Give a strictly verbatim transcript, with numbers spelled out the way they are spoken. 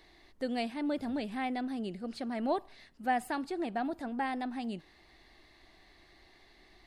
từ ngày hai mươi tháng mười hai năm hai nghìn không trăm hai mươi mốt và xong trước ngày ba mươi mốt tháng ba năm hai nghìn không trăm hai mươi mốt.